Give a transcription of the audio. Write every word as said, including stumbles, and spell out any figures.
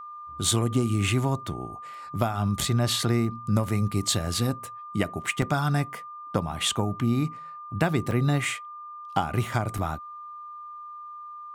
Zloději životů vám přinesli Novinky tečka cé zet, Jakub Štěpánek, Tomáš Skoupí, David Ryneš a Richard Vák.